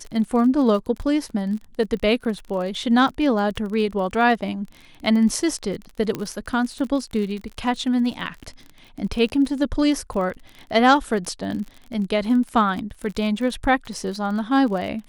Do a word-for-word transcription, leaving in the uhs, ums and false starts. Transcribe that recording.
informed the local policeman that the baker's boy should not be allowed to read while driving, and insisted that it was the constable's duty to catch him in the act, and take him to the police court at Alfredston and get him fined for dangerous practices on the highway.